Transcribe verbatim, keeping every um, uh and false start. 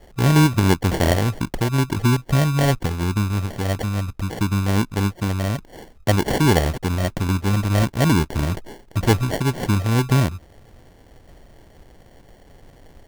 One evening it confessed, it told me that he had found Napa waiting for his wrapping and preceding night based in the net, and that she had asked him not to leave the internet any account until he should have seen her again.